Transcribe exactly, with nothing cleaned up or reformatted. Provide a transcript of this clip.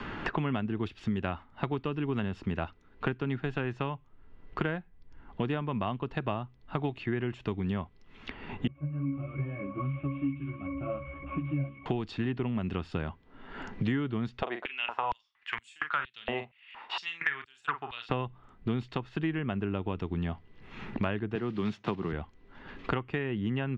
특검을 만들고 싶습니다 하고 떠들고 다녔습니다. 그랬더니 회사에서 그래? 어디 한번 마음껏 해봐 하고 기회를 주더군요. 이천 년 가을에 논스톱 시리즈를 맡아 휴지하고 질리도록 만들었어요. 뉴 논스톱이 끝나서 좀 쉴까 했더니 신인 배우들 새로 뽑아서 논스톱 쓰리를 만들려고 하더군요. 말 그대로 논스톱으로요. 그렇게 이 년